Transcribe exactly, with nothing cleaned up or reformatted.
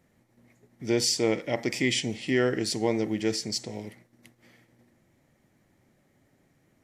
This uh, application here is the one that we just installed.